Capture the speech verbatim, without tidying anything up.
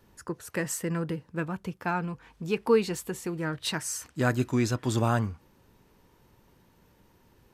biskupské synody ve Vatikánu. Děkuji, že jste si udělal čas. Já děkuji za pozvání.